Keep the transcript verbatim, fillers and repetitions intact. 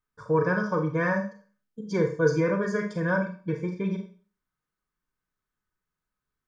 خوردن و خوابیدن. این جفت بازی‌ها رو بذار کنار، به فکر یه